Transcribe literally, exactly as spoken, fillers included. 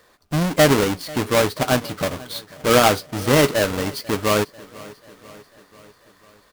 E enolates give rise to antiproducts, whereas Z enolates give rise